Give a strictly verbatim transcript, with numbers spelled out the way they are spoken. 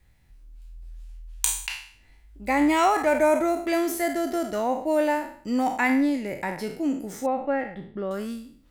Ganyawo ɖɔɖɔɖo kple ŋusẽdodo dɔwɔƒewo la nɔ anyi le Agjeku Nkufoɔ ƒe dukplɔɣi.